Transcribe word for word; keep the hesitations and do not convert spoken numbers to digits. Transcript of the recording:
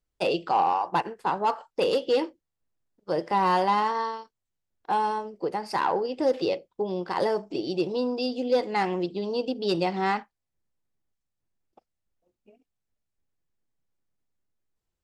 thấy có bắn pháo hoa quốc tế kia, với cả là uh, cuối tháng sáu cái thời tiết cũng khá là hợp lý để mình đi du lịch nặng, ví dụ như đi biển chẳng hạn.